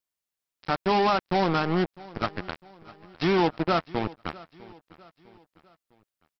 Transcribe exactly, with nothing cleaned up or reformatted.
社長は長男に継がせたい。じゅうおくが投資家。